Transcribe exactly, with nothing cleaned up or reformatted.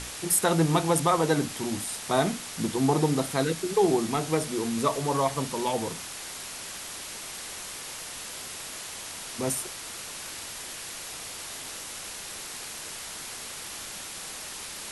تستخدم مكبس بقى بدل التروس، فاهم؟ بتقوم برضو مدخلاه كله والمكبس بيقوم زقه مره واحده مطلعه بره. بس